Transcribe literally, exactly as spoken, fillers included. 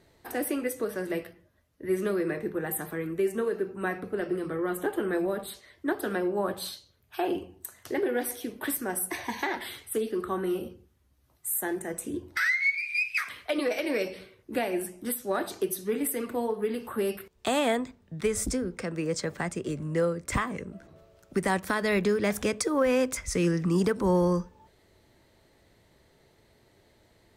After seeing this post, I was like, there's no way my people are suffering. There's no way my people are being embarrassed. Not on my watch. Not on my watch. Hey, let me rescue Christmas. So you can call me Santa T. Anyway, anyway, guys, just watch. It's really simple, really quick. And this too can be a chapati in no time. Without further ado, let's get to it. So you'll need a bowl.